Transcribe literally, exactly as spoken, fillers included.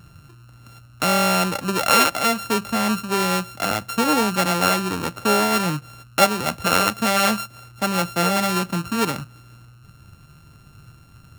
And the app actually comes with uh, tools that allow you to record and edit a podcast from your phone or your computer.